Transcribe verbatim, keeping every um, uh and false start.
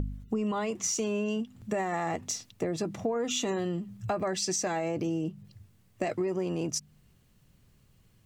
we might see that there's a portion of our society that really needs